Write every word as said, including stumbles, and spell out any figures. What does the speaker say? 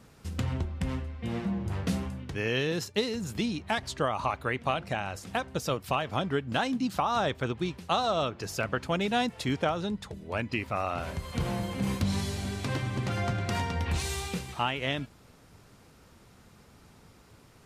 This is the Extra Hot Great Podcast, episode five hundred ninety-five for the week of December twenty-ninth, twenty twenty-five. I am